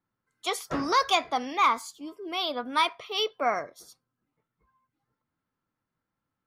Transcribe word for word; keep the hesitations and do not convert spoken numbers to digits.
Just look at the mess you've made of my papers.